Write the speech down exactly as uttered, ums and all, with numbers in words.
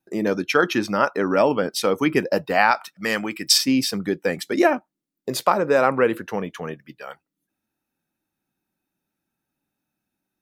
you know, the church is not irrelevant. So if we could adapt, man, we could see some good things. But yeah, in spite of that, I'm ready for twenty twenty to be done.